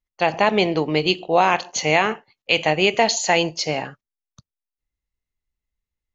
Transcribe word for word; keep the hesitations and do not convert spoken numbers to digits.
tratamendu medikua hartzea eta dietaz zaintzea.